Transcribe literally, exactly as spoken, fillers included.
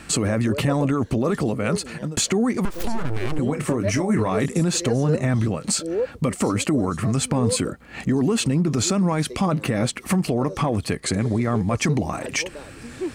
So have your calendar of political events and the story of a Florida man who went for a joyride in a stolen ambulance. But first, a word from the sponsor. You're listening to the Sunrise Podcast from Florida Politics, and we are much obliged.